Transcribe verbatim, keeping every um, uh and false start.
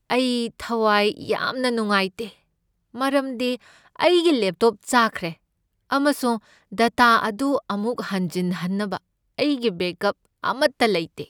ꯑꯩ ꯊꯋꯥꯏ ꯌꯥꯝꯅ ꯅꯨꯡꯉꯥꯏꯇꯦ ꯃꯔꯝꯗꯤ ꯑꯩꯒꯤ ꯂꯦꯞꯇꯣꯞ ꯆꯥꯛꯈ꯭ꯔꯦ, ꯑꯃꯁꯨꯡ ꯗꯇꯥ ꯑꯗꯨ ꯑꯃꯨꯛ ꯍꯟꯖꯤꯟꯍꯟꯅꯕ ꯑꯩꯒꯤ ꯕꯦꯛꯑꯞ ꯑꯃꯠꯇ ꯂꯩꯇꯦ꯫